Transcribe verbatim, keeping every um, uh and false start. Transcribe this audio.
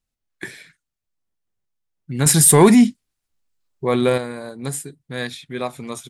النصر السعودي ولا النصر؟ ماشي، بيلعب في النصر